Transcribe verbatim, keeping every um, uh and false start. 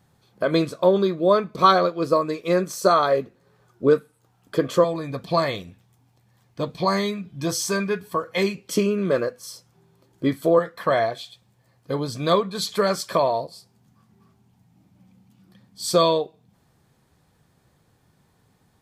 That means only one pilot was on the inside with controlling the plane. The plane descended for eighteen minutes before it crashed. There was no distress calls. So